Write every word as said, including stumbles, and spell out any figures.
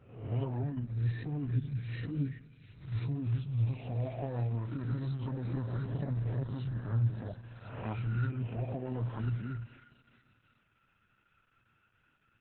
عشان هي اللي بصراحة ولا الحاجات ايه